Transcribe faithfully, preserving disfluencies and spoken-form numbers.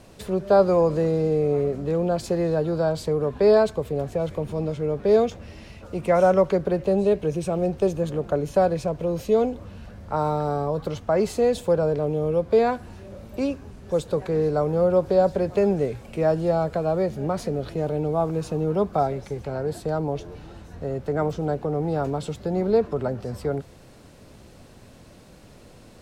disfrutado de, de una serie de ayudas europeas, cofinanciadas con fondos europeos, y que ahora lo que pretende precisamente es deslocalizar esa producción a otros países fuera de la Unión Europea, y puesto que la Unión Europea pretende que haya cada vez más energías renovables en Europa y que cada vez seamos, eh, tengamos una economía más sostenible, pues la intención